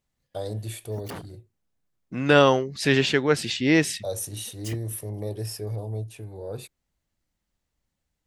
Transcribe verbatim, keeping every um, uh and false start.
Ainda estou aqui. Não. Você já chegou a assistir esse? Assisti, o filme mereceu realmente o Oscar.